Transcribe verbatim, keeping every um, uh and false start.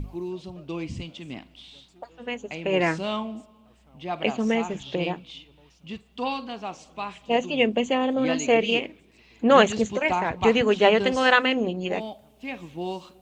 cruzam dois sentimentos. A emoção de abraçar gente de todas as partes do mundo. ¿Sabes que yo empecé a verme una serie? No, es que estresa. Yo digo, ya yo tengo drama en mi vida.